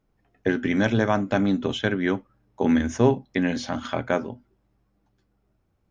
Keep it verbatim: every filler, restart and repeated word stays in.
El primer levantamiento serbio comenzó en el Sanjacado.